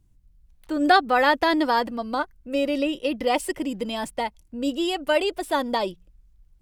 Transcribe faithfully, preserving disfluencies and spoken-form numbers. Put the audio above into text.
तुं'दा बड़ा धन्नवाद, मम्मा! मेरे लेई एह् ड्रैस्स खरीदने आस्तै। मिगी एह् बड़ी पसंद आई।